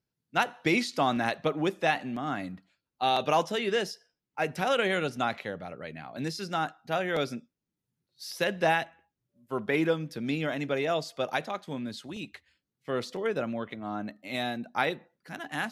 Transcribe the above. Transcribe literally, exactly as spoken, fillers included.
not based on that, but with that in mind. Uh, but I'll tell you this, I, Tyler Herro does not care about it right now. And this is not, Tyler Herro hasn't said that verbatim to me or anybody else, but I talked to him this week for a story that I'm working on. And I kind of asked